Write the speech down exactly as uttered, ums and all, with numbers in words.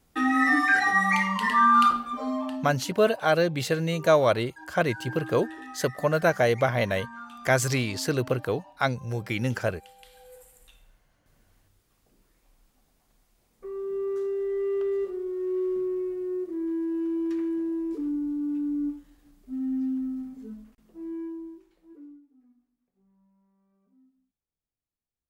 मानसिफोर आरो बिसोरनि गावारि खारिथिफोरखौ सोबख'नो थाखाय बाहायनाय गाज्रि सोलोफोरखौ आं मुगैनो ओंखारो।